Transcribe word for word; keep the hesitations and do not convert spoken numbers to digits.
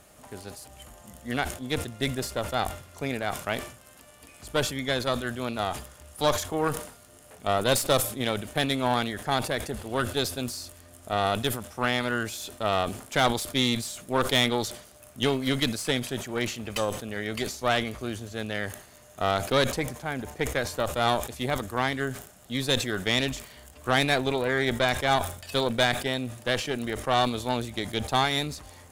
because it's you're not you get to dig this stuff out, clean it out, right? Especially if you guys out there doing uh, flux core, uh, that stuff, you know, depending on your contact tip to work distance, uh, different parameters, um, travel speeds, work angles, you'll you'll get the same situation developed in there. You'll get slag inclusions in there. Uh, go ahead and take the time to pick that stuff out. If you have a grinder, use that to your advantage. Grind that little area back out, fill it back in. That shouldn't be a problem as long as you get good tie-ins